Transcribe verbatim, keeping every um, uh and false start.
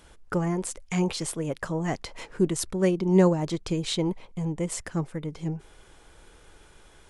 glanced anxiously at Colette, who displayed no agitation, and this comforted him.